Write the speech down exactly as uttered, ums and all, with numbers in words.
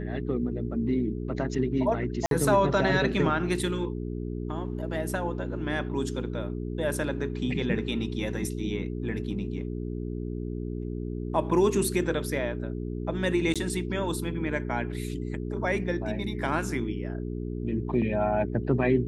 यार तो मतलब बंदी पता चले कि भाई जिससे ऐसा होता ना यार कि मान के चलो, हाँ अब ऐसा होता अगर मैं अप्रोच करता तो ऐसा लगता ठीक है लड़के ने किया था इसलिए लड़की ने किया, अप्रोच उसके तरफ से आया था। अब मैं रिलेशनशिप में हूँ उसमें भी मेरा काट रही है, तो भाई गलती मेरी कहाँ से हुई यार। बिल्कुल यार, तब तो भाई